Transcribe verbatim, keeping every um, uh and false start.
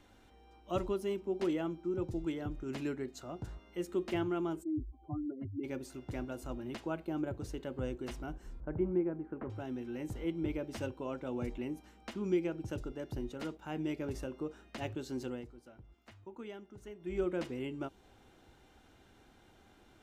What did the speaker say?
अर्को चाहिँ Poco yam to raw Poco yam to related छ। यसको क्यामेरामा चाहिँ फ्रन्टमा एट मेगापिक्सलको क्यामेरा छ भने क्वाड क्यामेराको सेटअप रहेको यसमा thirteen मेगापिक्सलको primary lens, eight मेगापिक्सलको ultra wide lens, to मेगापिक्सलको depth sensor raw five मेगापिक्सलको macro sensor रहेको छ। पोको याम टू चाहिँ दुईवटा भेरिएन्टमा